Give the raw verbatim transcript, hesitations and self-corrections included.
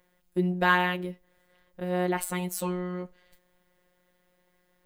une bague, euh, la ceinture.